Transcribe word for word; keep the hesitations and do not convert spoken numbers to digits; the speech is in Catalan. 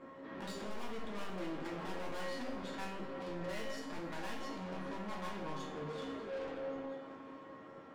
Es troba habitualment en terra baixa buscant indrets temperats i no forma mai boscos.